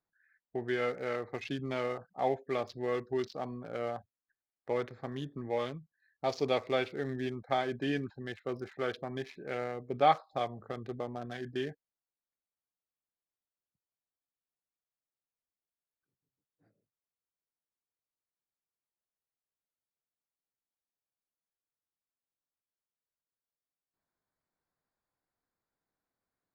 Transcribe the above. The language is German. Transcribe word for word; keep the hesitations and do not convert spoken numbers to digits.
wo wir, äh, verschiedene Aufblas-Whirlpools an, äh, Leute vermieten wollen. Hast du da vielleicht irgendwie 'n paar Ideen für mich, was ich vielleicht noch nicht, äh, bedacht haben könnte bei meiner Idee?